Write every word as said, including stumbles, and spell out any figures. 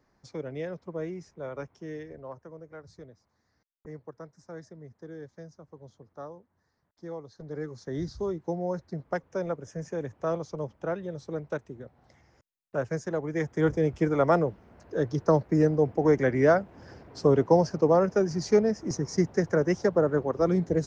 soberanía de nuestro país, la verdad es que no basta con declaraciones. Es importante saber si el Ministerio de Defensa fue consultado, qué evaluación de riesgo se hizo y cómo esto impacta en la presencia del Estado en la zona austral y en la zona antártica. La defensa y la política exterior tienen que ir de la mano. Aquí estamos pidiendo un poco de claridad sobre cómo se tomaron estas decisiones y si existe estrategia para resguardar los intereses